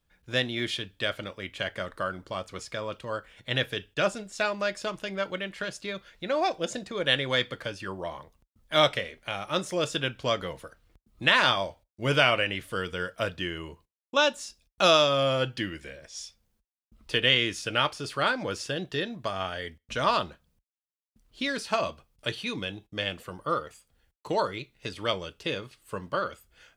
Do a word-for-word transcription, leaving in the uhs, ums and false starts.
then you should definitely check out Garden Plots with Skeletor. And if it doesn't sound like something that would interest you, you know what? Listen to it anyway, because you're wrong. Okay, uh, unsolicited plug over. Now, without any further ado, let's uh do this. Today's synopsis rhyme was sent in by John. Here's Hub, a human man from Earth. Corey, his relative from birth.